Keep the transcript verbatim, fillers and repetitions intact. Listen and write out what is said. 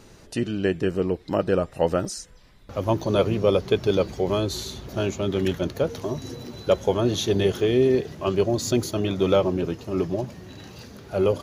Le développement de la province. Avant qu'on arrive à la tête de la province fin juin deux mille vingt-quatre, hein, la province générait environ cinq cent mille dollars américains le mois, alors